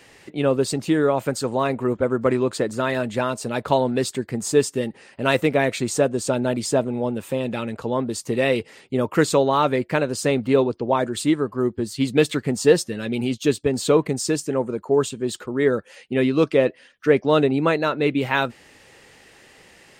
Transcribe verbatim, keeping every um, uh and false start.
you know, this interior offensive line group, everybody looks at Zion Johnson. I call him Mister Consistent. And I think I actually said this on ninety-seven point one The Fan down in Columbus today. You know, Chris Olave, kind of the same deal with the wide receiver group, is he's Mister Consistent. I mean, he's just been so consistent over the course of his career. You know, you look at Drake London, he might not maybe have